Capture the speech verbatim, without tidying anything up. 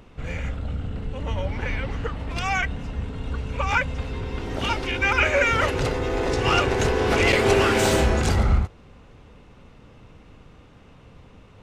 Oh man, we're fucked! We're fucked! I'm getting out of here! Oh,